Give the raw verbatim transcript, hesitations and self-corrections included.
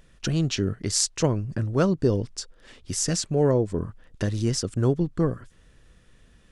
stranger is strong and well built. He says moreover that he is of noble birth.